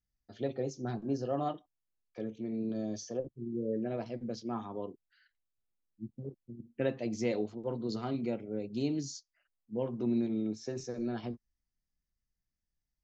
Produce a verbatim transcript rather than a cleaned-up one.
افلام كان اسمها ميز رانر، كانت من السلاسل اللي انا بحب اسمعها برضه. ثلاث اجزاء. وفي برضه ذا هانجر جيمز، برضه من السلسله اللي انا احب